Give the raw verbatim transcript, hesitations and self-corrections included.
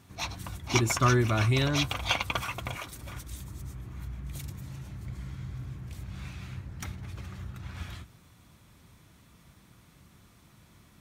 get it started by hand.